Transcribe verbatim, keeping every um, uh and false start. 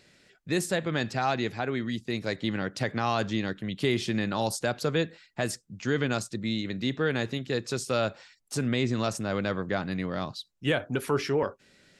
this type of mentality of how do we rethink like even our technology and our communication and all steps of it has driven us to be even deeper. And I think it's just a, it's an amazing lesson that I would never have gotten anywhere else. Yeah, no, for sure.